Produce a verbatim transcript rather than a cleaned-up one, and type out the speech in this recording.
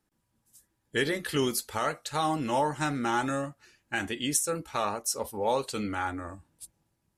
It includes Parktown, Norham Manor and the eastern parts of Walton Manor.